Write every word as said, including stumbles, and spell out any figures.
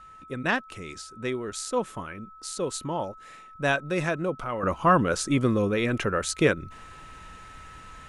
In that case, they were so fine, so small, that they had no power to harm us even though they entered our skin.